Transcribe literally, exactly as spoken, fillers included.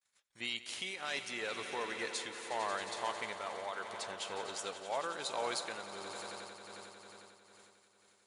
The key idea before we get too far in talking about water potential is that water is always going to move